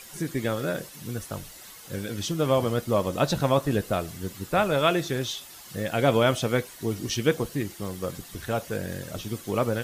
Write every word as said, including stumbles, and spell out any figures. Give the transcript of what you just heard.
עשיתי גם זה, מן הסתם. ושום דבר באמת לא עבד. עד שחברתי לטל, וטל הראה לי שיש, אגב, הוא היה משווק, הוא שיווק אותי, בתחילת השיתוף פעולה בינינו,